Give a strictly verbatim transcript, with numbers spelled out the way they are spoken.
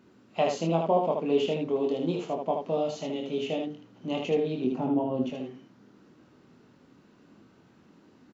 As Singapore population grows, the need for proper sanitation naturally becomes more urgent.